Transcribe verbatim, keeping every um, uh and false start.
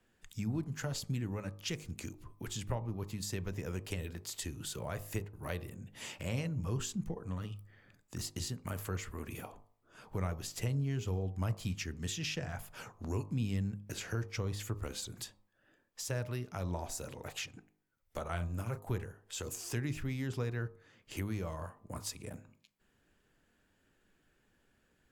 You wouldn't trust me to run a chicken coop, which is probably what you'd say about the other candidates too, so I fit right in. And most importantly, this isn't my first rodeo. When I was ten years old, my teacher, Missus Schaff, wrote me in as her choice for president. Sadly, I lost that election. But I'm not a quitter, so thirty-three years later, here we are once again.